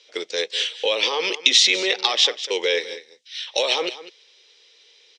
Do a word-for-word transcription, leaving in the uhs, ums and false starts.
कृत है और हम इसी में आसक्त हो गए हैं और हम